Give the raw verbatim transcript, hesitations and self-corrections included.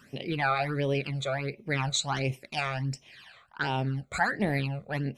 you know, I really enjoy ranch life and um, partnering when